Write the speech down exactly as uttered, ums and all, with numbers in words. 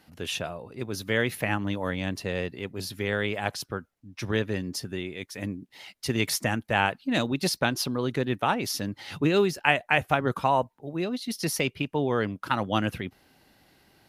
the show. It was very family oriented. It was very expert driven to the ex- and to the extent that, you know, we just spent some really good advice. And we always, I, I if I recall, we always used to say people were in kind of one or three